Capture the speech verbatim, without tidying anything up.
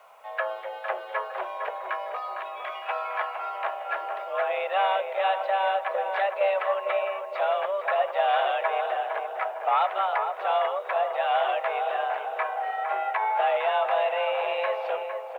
वैराग्याच्या कुंज घेऊनी चौक जाडिला बाबा चौक जाडिला दयावरे सुख